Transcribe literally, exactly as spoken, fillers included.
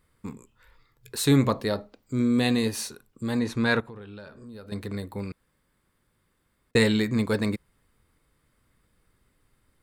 sympatiat menis, menis Merkurille jotenkin niin kuin, teille, niin kuin etenkin